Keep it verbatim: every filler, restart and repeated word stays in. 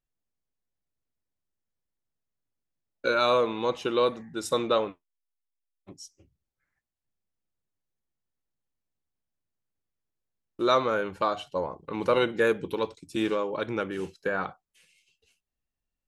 اه الماتش اللي هو ضد سان داونز. لا ما ينفعش طبعا، المدرب جايب بطولات كتيرة وأجنبي وبتاع.